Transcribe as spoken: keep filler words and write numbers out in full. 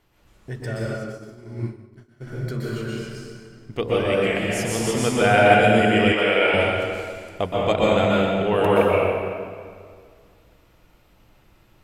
It does. Mm. Delicious. But like, like some, some of that, and maybe like a, a button up or